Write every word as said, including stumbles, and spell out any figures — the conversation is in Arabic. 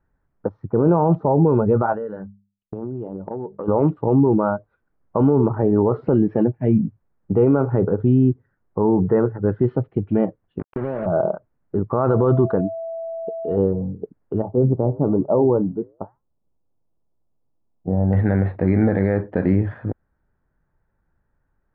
بس كمان العنف عمره ما جاب عدالة. فاهمني؟ يعني عمر العنف عمره ما عمره ما هيوصل لسلام حقيقي. دايما هيبقى فيه حروب، دايما هيبقى فيه سفك دماء. عشان كده القاعدة برضو كان آه الأهداف بتاعتها من الأول بس. يعني احنا محتاجين نراجع التاريخ